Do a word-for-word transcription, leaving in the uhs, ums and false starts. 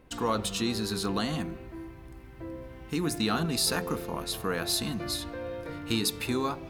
describes Jesus as a lamb. He was the only sacrifice for our sins. He is pure